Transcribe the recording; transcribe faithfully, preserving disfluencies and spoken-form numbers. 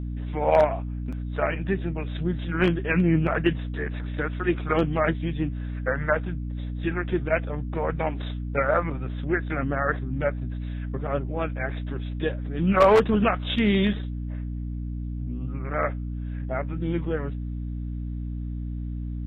Four. Scientists in both Switzerland and the United States successfully cloned mice using a method similar to that of Gordon's. However, the Swiss and American methods required one extra step. And no, it was not cheese. After the nuclear was